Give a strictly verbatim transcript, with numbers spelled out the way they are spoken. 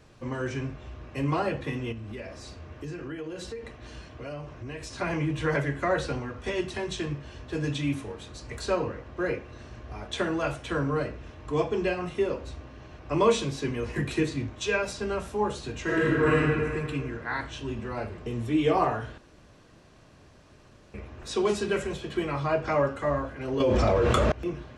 Immersion? In my opinion, yes. Is it realistic? Well, next time you drive your car somewhere, pay attention to the G-forces. Accelerate, brake, uh, turn left, turn right, go up and down hills. A motion simulator gives you just enough force to trick your brain into thinking you're actually driving. In V R, so what's the difference between a high-powered car and a low-powered car?